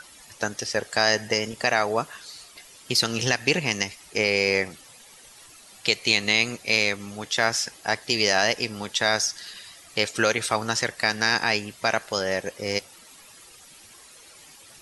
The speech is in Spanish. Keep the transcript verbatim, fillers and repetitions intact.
bastante cerca de, de Nicaragua, y son Islas Vírgenes, eh, que tienen eh, muchas actividades y muchas eh, flora y fauna cercana ahí para poder eh,